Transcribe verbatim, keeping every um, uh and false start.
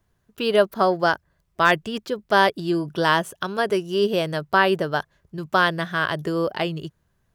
ꯄꯤꯔꯐꯥꯎꯕ party ꯆꯨꯞꯄ U glass ꯑꯃꯗꯒꯤ ꯍꯦꯟꯅ ꯄꯥꯏꯗꯕ ꯅꯨꯄꯥ ꯅꯍꯥ ꯑꯗꯨ ꯑꯩꯅ ꯏꯀꯥꯏꯖꯩ꯫